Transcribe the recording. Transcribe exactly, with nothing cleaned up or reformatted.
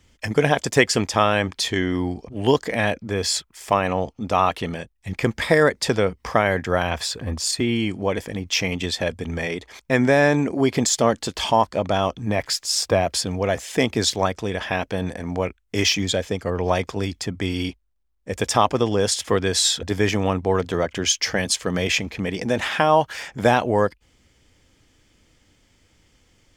I'm going to have to take some time to look at this final document and compare it to the prior drafts and see what, if any, changes have been made. And then we can start to talk about next steps and what I think is likely to happen and what issues I think are likely to be at the top of the list for this Division One Board of Directors Transformation Committee, and then how that work